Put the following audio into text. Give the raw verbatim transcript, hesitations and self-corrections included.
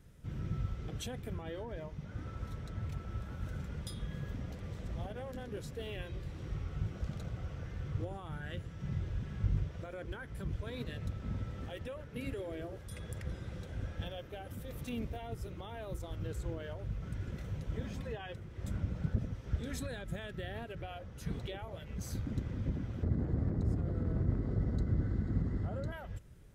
I'm checking my oil. I don't understand why, but I'm not complaining. I don't need oil, and I've got fifteen thousand miles on this oil. Usually I've usually I've had to add about two gallons. So I don't know.